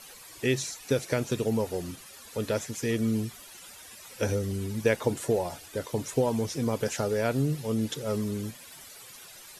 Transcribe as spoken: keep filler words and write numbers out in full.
ist das Ganze drumherum. Und das ist eben ähm, der Komfort. Der Komfort muss immer besser werden und ähm,